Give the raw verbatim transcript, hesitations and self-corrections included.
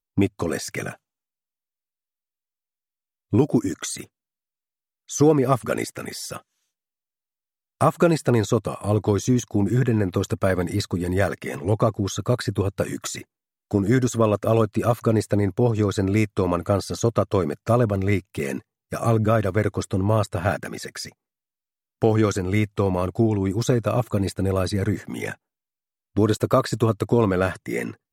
Mikko Leskelä. Luku yksi. Suomi Afganistanissa. Afganistanin sota alkoi syyskuun yhdennentoista päivän iskujen jälkeen lokakuussa kaksituhattayksi, kun Yhdysvallat aloitti Afganistanin pohjoisen liittouman kanssa sotatoimet Taleban-liikkeen ja Al-Qaida-verkoston maasta häätämiseksi. Pohjoisen liittoumaan kuului useita afganistanilaisia ryhmiä. Vuodesta kaksituhattakolme lähtien